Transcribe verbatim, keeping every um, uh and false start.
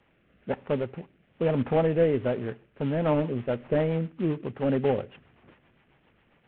For the, we had them twenty days that year. From then on, it was that same group of twenty boys.